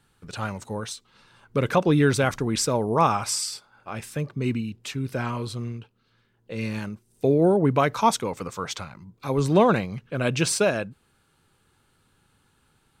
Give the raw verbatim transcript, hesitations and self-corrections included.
at the time, of course. But a couple of years after we sell Ross, I think maybe two thousand four, we buy Costco for the first time. I was learning, and I just said,